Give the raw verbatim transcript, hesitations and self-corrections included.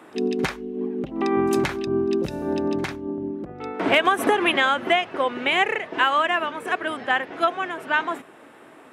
Hemos terminado de comer, ahora vamos a preguntar cómo nos vamos.